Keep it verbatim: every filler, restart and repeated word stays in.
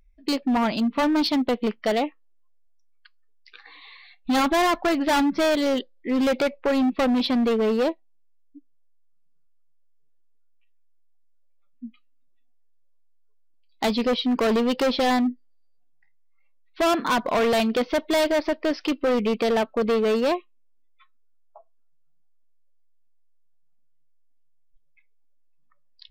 Click more information पे click करें। यहाँ पर आपको एग्जाम से रिलेटेड पूरी इंफॉर्मेशन दी गई है। एजुकेशन क्वालिफिकेशन, फॉर्म आप ऑनलाइन कैसे अप्लाई कर सकते हैं उसकी पूरी डिटेल आपको दी गई है।